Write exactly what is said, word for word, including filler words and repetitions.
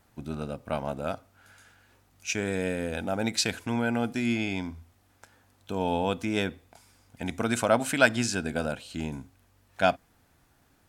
που τούτα τα πράγματα. Και να μην ξεχνούμε ότι το ότι ε, είναι η πρώτη φορά που φυλακίζεται καταρχήν κάποιος